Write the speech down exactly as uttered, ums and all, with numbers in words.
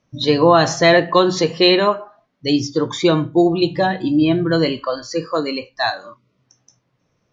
Llegó a ser consejero de Instrucción Pública y miembro del Consejo del Estado.